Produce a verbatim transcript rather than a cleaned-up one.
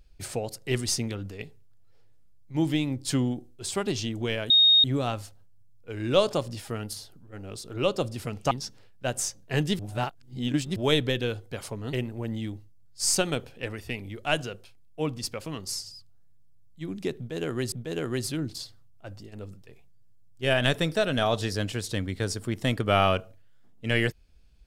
effort every single day, moving to a strategy where you have a lot of different runners, a lot of different times, that's individual, that usually way better performance. And when you sum up everything, you add up all this performance, you would get better, res better results at the end of the day. Yeah, and I think that analogy is interesting because if we think about, you know, you're